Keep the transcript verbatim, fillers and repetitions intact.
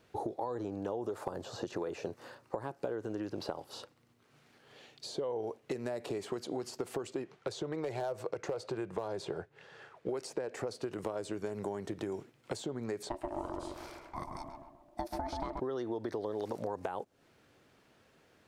who already know their financial situation, perhaps better than they do themselves. So in that case, what's what's the first, assuming they have a trusted advisor, what's that trusted advisor then going to do, assuming they've suffered loss? The first step really will be to learn a little bit more about